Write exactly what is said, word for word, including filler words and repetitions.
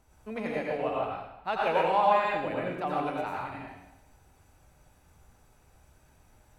มึงไม่เห็นแก่ตัวเหรอถ้าเกิดว่าพ่อแม่ป่วยแล้วมึงจะเอาเงินรักษาไง